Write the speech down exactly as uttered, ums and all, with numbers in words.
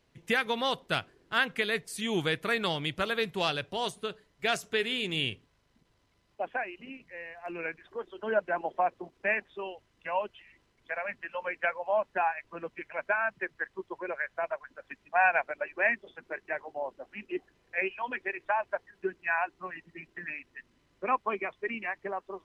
Thiago Motta, anche l'ex Juve, tra i nomi per l'eventuale post Gasperini. Ma sai, lì, eh, allora il discorso, noi abbiamo fatto un pezzo che oggi, chiaramente il nome di Thiago Motta è quello più eclatante per tutto quello che è stata questa settimana per la Juventus e per Thiago Motta, quindi è il nome che risalta più di ogni altro evidentemente. Però poi Gasperini anche l'altro